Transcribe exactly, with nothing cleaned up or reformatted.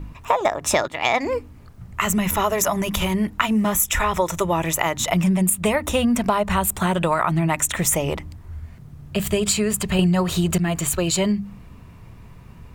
Hello, children. As my father's only kin, I must travel to the water's edge and convince their king to bypass Platador on their next crusade. If they choose to pay no heed to my dissuasion,